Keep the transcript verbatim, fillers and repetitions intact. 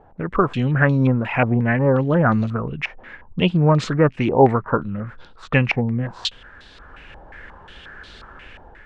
their perfume hanging in the heavy night air lay on the village, making one forget the over-curtain of stenching mist.